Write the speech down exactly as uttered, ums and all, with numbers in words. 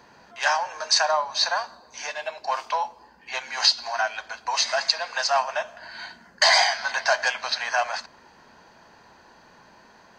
ያሁን መንሰራው ስራ ይሄንንም ቆርጦ የሚወስድ መሆን አለበት በውስጣችንም ነፃ ሆነን ምን ተታገልበት ሁኔታ መፍት